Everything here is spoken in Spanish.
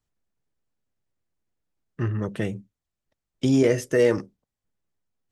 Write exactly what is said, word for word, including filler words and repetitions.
Mm, ok. Y este,